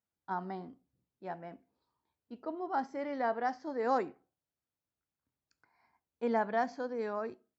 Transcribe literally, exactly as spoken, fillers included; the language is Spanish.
Amén y amén. ¿Y cómo va a ser el abrazo de hoy? El abrazo de hoy